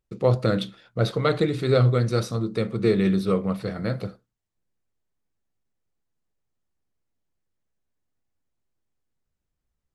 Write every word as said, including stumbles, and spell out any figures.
Importante. Mas como é que ele fez a organização do tempo dele? Ele usou alguma ferramenta?